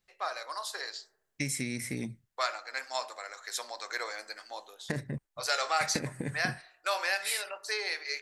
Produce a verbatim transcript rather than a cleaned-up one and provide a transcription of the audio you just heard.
Ah, ¿la conoces? Sí, sí, sí. Bueno, que no es moto, para los que son motoqueros obviamente no es moto, es, o sea, lo máximo. Me da, no, me da miedo, no sé, eh,